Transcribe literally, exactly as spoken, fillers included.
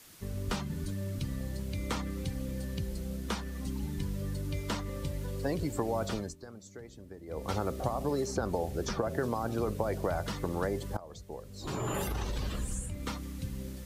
Thank you for watching this demonstration video on how to properly assemble the Trekker modular bike rack from Rage Powersports.